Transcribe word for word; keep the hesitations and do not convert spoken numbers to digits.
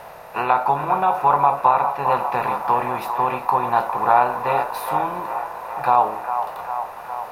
La comuna forma parte del territorio histórico y natural de Sundgau.